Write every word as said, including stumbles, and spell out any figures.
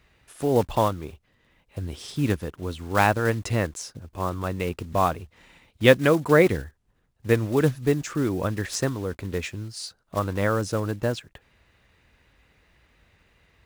full upon me, and the heat of it was rather intense upon my naked body, yet no greater than would have been true under similar conditions on an Arizona desert.